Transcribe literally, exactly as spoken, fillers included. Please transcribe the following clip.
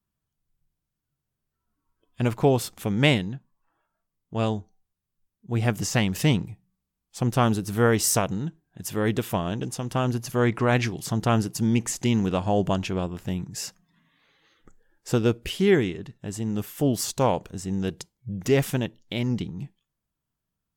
And of course, for men, well, we have the same thing. Sometimes it's very sudden, it's very defined, and sometimes it's very gradual. Sometimes it's mixed in with a whole bunch of other things. So the period, as in the full stop, as in the definite ending,